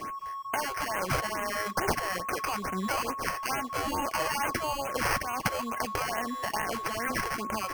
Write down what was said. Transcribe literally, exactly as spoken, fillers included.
Okay, so just a quick one from me. Um, the A I tool is starting again uh, in various different parts